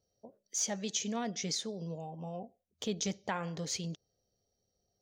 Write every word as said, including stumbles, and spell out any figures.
Si avvicinò a Gesù un uomo che, gettandosi in